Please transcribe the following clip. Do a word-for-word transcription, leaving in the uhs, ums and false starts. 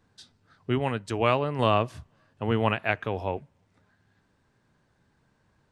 We want to dwell in love, and we want to echo hope.